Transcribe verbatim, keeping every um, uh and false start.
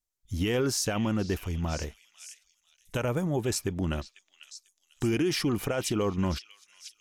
El seamănă defăimare. Dar avem o veste bună. Pârâșul fraților noștri